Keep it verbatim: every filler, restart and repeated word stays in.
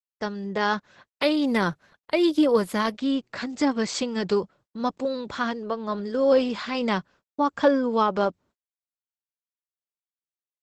ꯃꯇꯝꯗ ꯑꯩꯅ ꯑꯩꯒꯤ ꯑꯣꯖꯥꯒꯤ ꯈꯟꯖꯕꯁꯤꯡ ꯑꯗꯨ ꯃꯄꯨꯡ ꯐꯥꯍꯟꯕ ꯉꯝꯂꯣꯏ ꯍꯥꯏꯅ ꯋꯥꯈꯜ ꯋꯥꯕ